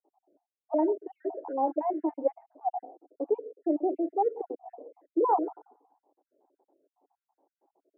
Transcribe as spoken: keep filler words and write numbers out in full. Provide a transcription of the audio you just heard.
ten times r by one hundred square. Okay, so this is equal to now